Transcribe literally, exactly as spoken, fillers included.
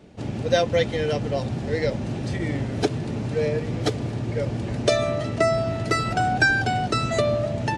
without breaking it up at all. Here we go. Two, ready, go.